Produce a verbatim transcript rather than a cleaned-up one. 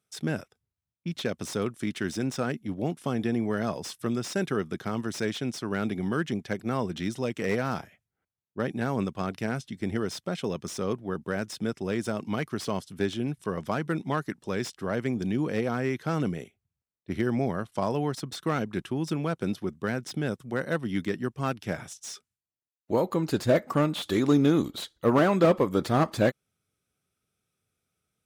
Smith. Each episode features insight you won't find anywhere else from the center of the conversation surrounding emerging technologies like A I. Right now in the podcast, you can hear a special episode where Brad Smith lays out Microsoft's vision for a vibrant marketplace driving the new A I economy. To hear more, follow or subscribe to Tools and Weapons with Brad Smith wherever you get your podcasts. Welcome to TechCrunch Daily News, a roundup of the top tech